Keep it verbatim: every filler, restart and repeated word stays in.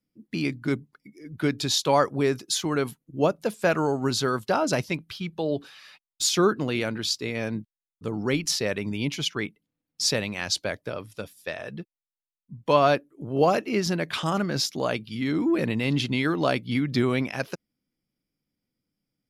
be a good good to start with sort of what the Federal Reserve does. I think people certainly understand the rate setting, the interest rate setting aspect of the Fed. But what is an economist like you and an engineer like you doing at the